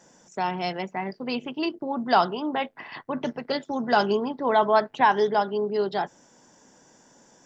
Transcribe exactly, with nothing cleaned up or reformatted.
ऐसा है वैसा है। So basically food blogging, but वो टिपिकल फूड ब्लॉगिंग नहीं, थोड़ा बहुत ट्रैवल ब्लॉगिंग भी हो जाता है।